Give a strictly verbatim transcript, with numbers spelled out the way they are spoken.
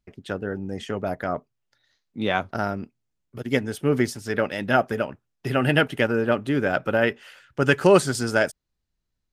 each other and they show back up. Yeah. Um, but again, this movie, since they don't end up, they don't they don't end up together. They don't do that. But I, but the closest is that